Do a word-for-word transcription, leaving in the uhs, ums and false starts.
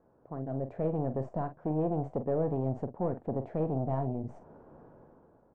point on the trading of the stock, creating stability and support for the trading values.